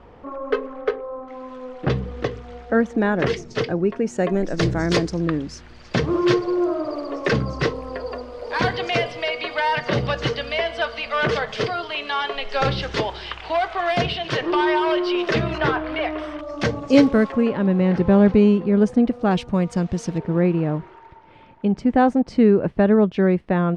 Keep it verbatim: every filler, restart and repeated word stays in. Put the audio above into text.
Earth Matters, a weekly segment of environmental news. Our demands may be radical, but the demands of the Earth are truly non-negotiable. Corporations and biology do not mix. In Berkeley, I'm Amanda Bellerby. You're listening to Flashpoints on Pacifica Radio. In two thousand two, a federal jury found